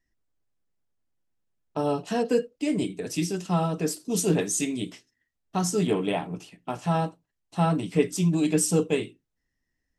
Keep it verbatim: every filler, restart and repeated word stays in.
呃，他的电影的其实他的故事很新颖，它是有两条啊，它它你可以进入一个设备，